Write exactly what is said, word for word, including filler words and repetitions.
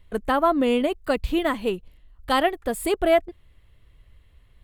परतावा मिळणे कठीण आहे, कारण तसे प्रयत्न